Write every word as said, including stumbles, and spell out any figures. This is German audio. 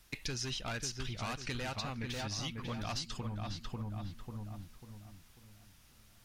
Er sich als Privatgelehrter mit Physik und Astronomie.